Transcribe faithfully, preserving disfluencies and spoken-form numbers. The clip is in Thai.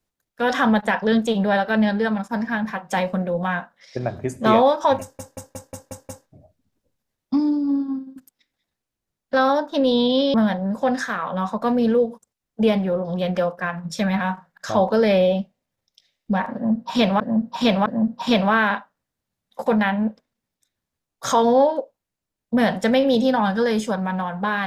ก็ทำมาจากเรื่องจริงด้วย แล้วก็เนื้อเรื่องมันค่อนข้างทัดใจคนดูมาก เป็นหนังคริสแเตลียวพอ อืม แล้วทีนี้เหมือนคนข่าวเนาะเขาก็มีลูกเรียนอยู่โรงเรียนเดียวกันใช่ไหมคะ คเขราับ ก็เลย เหมือนเห็นว่า เห็นว่า เห็นว่า คนนั้น เขาเหมือนจะไม่มีที่นอน ก็เลยชวนมานอนบ้าน